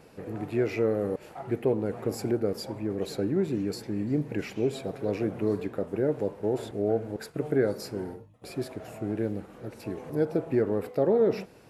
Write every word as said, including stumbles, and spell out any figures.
Где же бетонная консолидация в Евросоюзе, если им пришлось отложить до декабря вопрос об экспроприации российских суверенных активов? Это первое. Второе,